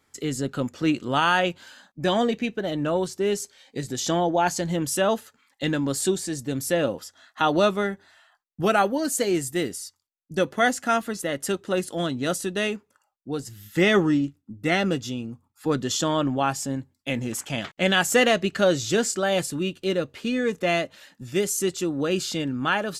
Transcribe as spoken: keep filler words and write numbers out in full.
is a complete lie. The only people that knows this is Deshaun Watson himself and the masseuses themselves. However, what I will say is this. The press conference that took place on yesterday was very damaging for Deshaun Watson and his camp. And I say that because just last week, it appeared that this situation might have